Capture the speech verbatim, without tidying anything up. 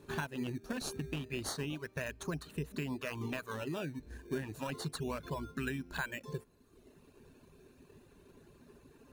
Having impressed the B B C with their twenty fifteen game Never Alone, we're invited to work on Blue Planet.